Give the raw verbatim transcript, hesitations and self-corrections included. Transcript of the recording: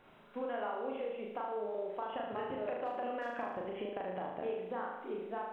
până la ușă și stau, fac și atât pe toată lumea acasă, de fiecare dată. Exact, exact.